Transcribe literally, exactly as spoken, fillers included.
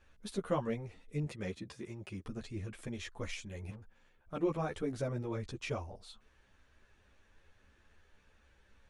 Mister Cromering intimated to the innkeeper that he had finished questioning him, and would like to examine the waiter Charles.